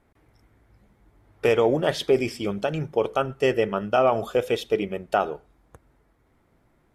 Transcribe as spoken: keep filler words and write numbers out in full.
Pero una expedición tan importante demandaba un jefe experimentado.